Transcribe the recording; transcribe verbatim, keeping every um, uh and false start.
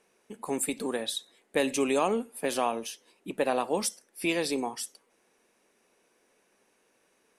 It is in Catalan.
Confitures: pel juliol, fesols, i per a l'agost, figues i most.